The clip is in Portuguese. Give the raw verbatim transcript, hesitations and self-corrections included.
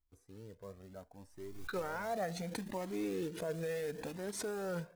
assim, eu posso lhe dar conselhos. Claro, a gente pode fazer toda essa